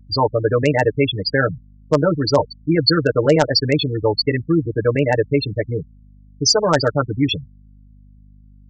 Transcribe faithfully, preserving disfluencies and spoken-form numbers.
Result from the domain adaptation experiment. From those results, we observe that the layout estimation results get improved with the domain adaptation technique. To summarize our contribution,